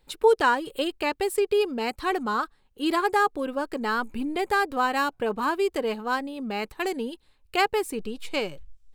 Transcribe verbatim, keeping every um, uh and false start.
રાજપૂતાઈ એ capacity મેથડમાં ઇરાદાપૂર્વકના ભિન્નતા દ્વારા પ્રભાવિત રહેવાની મેથડની કેપેસિટી છે.